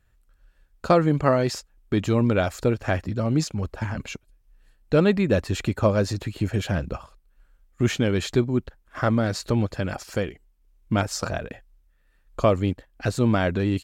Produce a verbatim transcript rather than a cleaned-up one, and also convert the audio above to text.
کاروین پرایس به جرم رفتار تهدیدآمیز متهم شد. دانا دیدتش که کاغذی تو کیفش انداخت. روش نوشته بود همه از تو متنفریم. مسخره. کاروین از اون مردایی